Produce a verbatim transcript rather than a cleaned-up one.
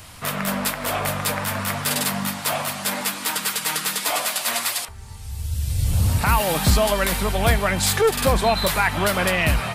Powell accelerating through the lane, running scoop, goes off the back rim and in.